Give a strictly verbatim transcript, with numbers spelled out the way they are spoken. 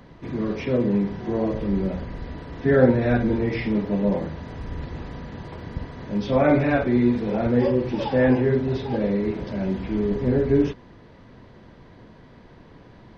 Your children grow up in the fear and the admonition of the Lord. And so I'm happy that I'm able to stand here this day and to introduce